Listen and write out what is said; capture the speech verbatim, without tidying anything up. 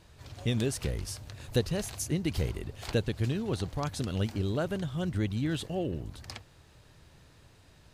In this case, the tests indicated that the canoe was approximately eleven hundred years old.